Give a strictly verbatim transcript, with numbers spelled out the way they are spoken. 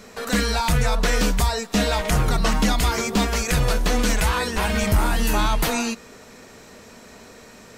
En la vía verbal, que la busca nos llama y va directo al funeral. Animal, papi.